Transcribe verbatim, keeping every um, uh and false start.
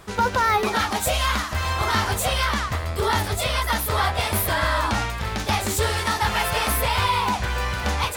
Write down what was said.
Papai! Uma gotinha, uma gotinha, duas gotinhas da sua atenção. dez de julho não dá pra esquecer.